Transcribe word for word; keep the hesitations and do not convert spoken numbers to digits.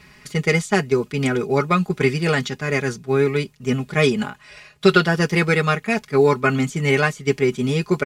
Este interesat de opinia lui Orban cu privire la încetarea războiului din Ucraina. Totodată trebuie remarcat că Orban menține relații de prietenie cu